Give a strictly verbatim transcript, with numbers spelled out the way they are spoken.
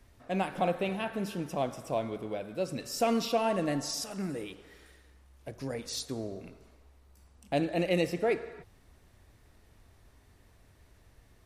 And that kind of thing happens from time to time with the weather, doesn't it? Sunshine and then suddenly a great storm. And, and, and it's a great